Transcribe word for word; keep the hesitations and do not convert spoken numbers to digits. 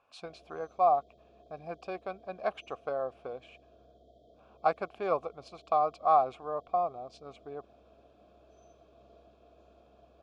since three o'clock and had taken an extra fare of fish. I could feel that Missus Todd's eyes were upon us as we